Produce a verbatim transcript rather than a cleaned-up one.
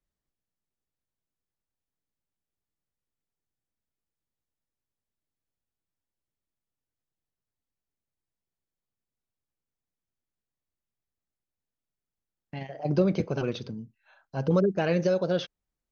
হ্যাঁ, একদমই ঠিক কথা বলেছো তুমি। আর তোমাদের কারেন্ট যাওয়ার কথা